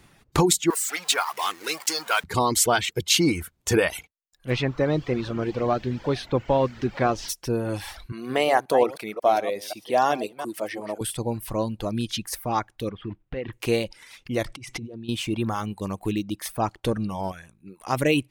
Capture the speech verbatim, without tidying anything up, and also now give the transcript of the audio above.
Post your free job on linkedin dot com slash achieve today. Recentemente mi sono ritrovato in questo podcast uh, Mea Talk, mi pare si chiami, in cui facevano questo confronto Amici X Factor sul perché gli artisti di Amici rimangono, quelli di X Factor no. Avrei